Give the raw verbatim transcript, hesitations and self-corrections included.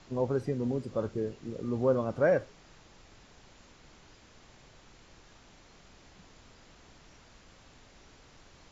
están ofreciendo mucho para que lo, lo vuelvan a traer.